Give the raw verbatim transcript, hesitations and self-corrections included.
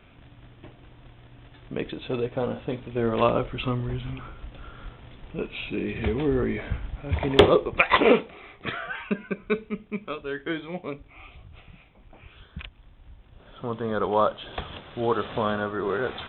Makes it so they kind of think that they're alive for some reason. Let's see here. Where are you? How can you? Oh, oh there goes one. That's one thing I had to watch. Water flying everywhere. That's